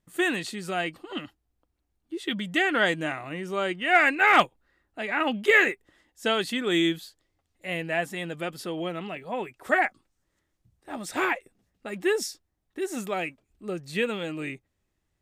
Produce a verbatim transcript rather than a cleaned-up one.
finished. She's like, hmm, you should be dead right now. And he's like, yeah, I know. Like, I don't get it. So she leaves, and that's the end of episode one. I'm like, holy crap. That was hot. Like, this, this is, like, legitimately